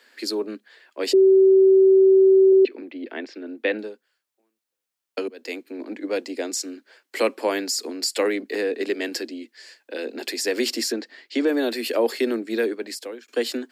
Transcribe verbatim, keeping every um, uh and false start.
Episoden euch um die einzelnen Bände darüber denken und über die ganzen Plotpoints und Story-Elemente, die äh, natürlich sehr wichtig sind. Hier werden wir natürlich auch hin und wieder über die Story sprechen,